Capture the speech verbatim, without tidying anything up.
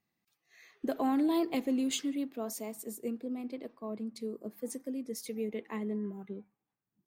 The online evolutionary process is implemented according to a physically distributed island model.